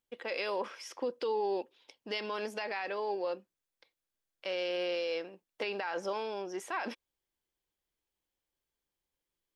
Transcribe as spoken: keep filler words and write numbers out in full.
Eu escuto Demônios da Garoa, é, Trem das Onze, sabe?